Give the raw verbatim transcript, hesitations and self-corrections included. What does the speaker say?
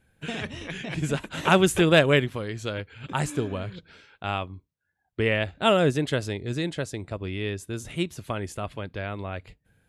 Because I, I was still there waiting for you, so I still worked. Um, but yeah, I don't know. It was interesting. It was an interesting couple of years. There's heaps of funny stuff went down. Like